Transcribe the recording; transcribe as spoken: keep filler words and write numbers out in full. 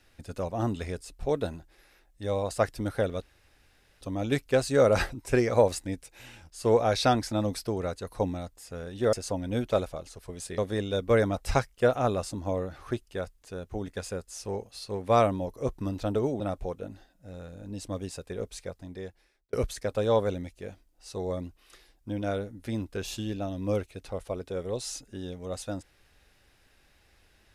av Andlighetspodden. Jag har sagt till mig själv att om jag lyckas göra tre avsnitt så är chanserna nog stora att jag kommer att göra säsongen ut i alla fall, så får vi se. Jag vill börja med att tacka alla som har skickat på olika sätt så, så varma och uppmuntrande ord i den här podden. Eh, ni som har visat er uppskattning, det, det uppskattar jag väldigt mycket. Så nu när vinterkylan och mörkret har fallit över oss i våra svenska